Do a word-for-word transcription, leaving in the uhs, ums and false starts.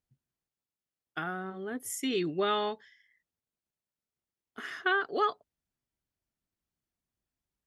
Uh, let's see. Well, huh, well,